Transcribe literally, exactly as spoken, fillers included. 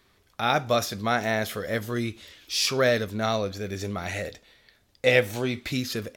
I busted my ass for every shred of knowledge that is in my head. Every piece of